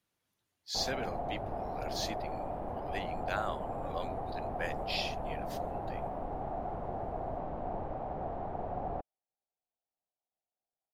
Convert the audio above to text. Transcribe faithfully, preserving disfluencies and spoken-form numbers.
Several people are sitting or laying down on a long wooden bench near a fountain.